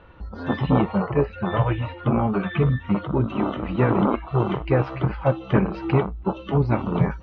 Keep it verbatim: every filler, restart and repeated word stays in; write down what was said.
Ceci est un test d'enregistrement de la qualité audio via les micros du casque Fractalscape pour Pose Hardware.